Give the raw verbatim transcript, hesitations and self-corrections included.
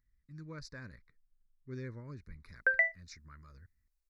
"In the west attic, where they have always been kept," answered my mother.